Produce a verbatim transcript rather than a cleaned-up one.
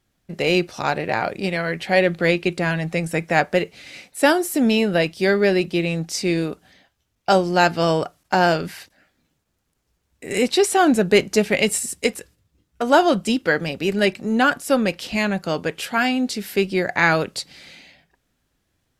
they plot it out, you know, or try to break it down and things like that. But it sounds to me like you're really getting to a level of, it just sounds a bit different. It's, it's a level deeper, maybe, like not so mechanical, but trying to figure out